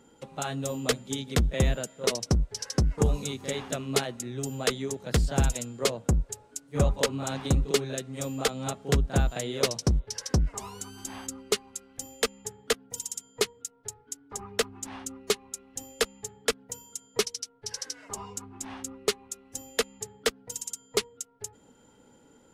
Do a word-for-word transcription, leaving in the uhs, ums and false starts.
Paano magiging pera to? Kung ika'y tamad, lumayo ka sa'kin bro. Yoko maging tulad nyo, mga puta kayo.